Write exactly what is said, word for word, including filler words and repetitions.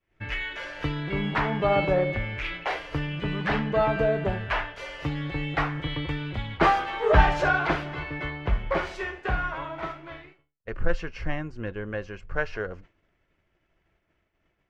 A pressure transmitter measures pressure of